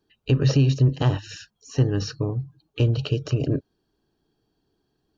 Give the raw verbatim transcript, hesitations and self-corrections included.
It received an F cinema score, indicating an